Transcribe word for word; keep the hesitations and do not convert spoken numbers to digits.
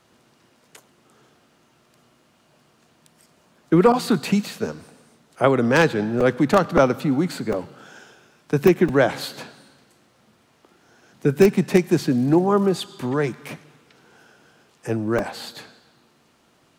It would also teach them, I would imagine, like we talked about a few weeks ago, that they could rest, that they could take this enormous break and rest.